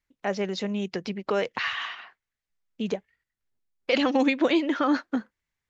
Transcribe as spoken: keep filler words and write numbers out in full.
hacer el sonidito típico de ah, y ya. Era muy bueno.